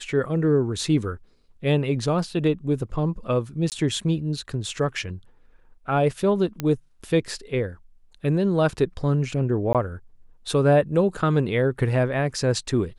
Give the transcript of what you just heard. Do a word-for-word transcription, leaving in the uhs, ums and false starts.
moisture under a receiver and exhausted it with a pump of Mister Smeaton's construction. I filled it with fixed air, and then left it plunged under water, so that no common air could have access to it.